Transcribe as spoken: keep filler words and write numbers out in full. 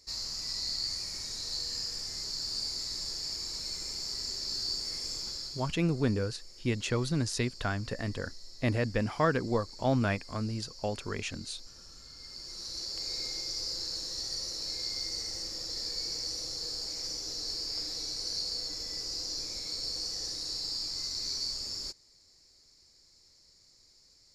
Watching the windows, he had chosen a safe time to enter, and had been hard at work all night on these alterations.